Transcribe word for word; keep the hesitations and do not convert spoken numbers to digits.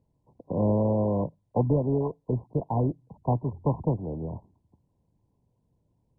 objavil ešte aj status tohto znenia.